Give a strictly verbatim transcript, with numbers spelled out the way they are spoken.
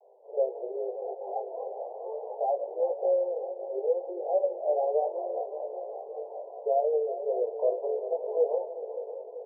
साथियों को विरोधी है और आगामी चाहे कॉर्पोरेशन में हो